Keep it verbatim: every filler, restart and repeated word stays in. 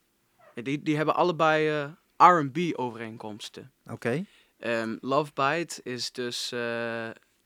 Die, die hebben allebei uh, R en B overeenkomsten. Oké. Okay. Um, Love Bite is dus uh,